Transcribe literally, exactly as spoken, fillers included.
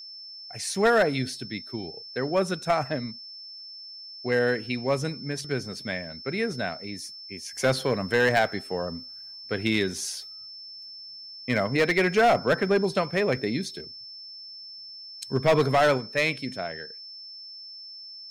I swear I used to be cool. There was a time where he wasn't Mister Businessman, but he is now. He's he's successful, and I'm very happy for him. But he is, you know, he had to get a job. Record labels don't pay like they used to. Republic of Ireland, thank you, Tiger.